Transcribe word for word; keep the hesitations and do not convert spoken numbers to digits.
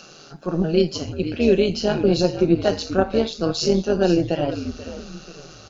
Formalitza i prioritza les activitats pròpies del Centre del Literat.